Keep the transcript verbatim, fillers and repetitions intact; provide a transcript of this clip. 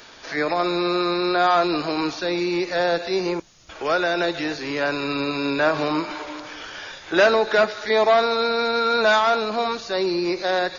لنكفرن عنهم سيئاتهم ولنجزينهم لنكفرن عنهم سيئاتهم